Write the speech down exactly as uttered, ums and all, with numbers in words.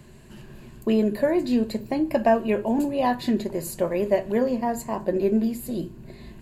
We encourage you to think about your own reaction to this story that really has happened in B C.